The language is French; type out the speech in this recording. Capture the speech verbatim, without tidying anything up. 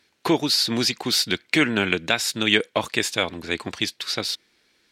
Chorus Musicus de Köln, le Das Neue Orchester. Donc vous avez compris, tout ça